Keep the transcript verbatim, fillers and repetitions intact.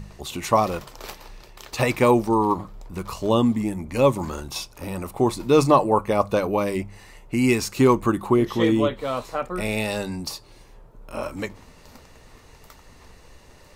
to try to take over the Colombian governments, and of course it does not work out that way. He is killed pretty quickly, like, uh, and uh, Mc